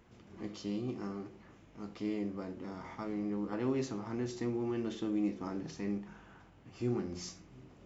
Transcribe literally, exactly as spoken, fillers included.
okay uh okay but uh how you know other ways of understand women also we need to understand humans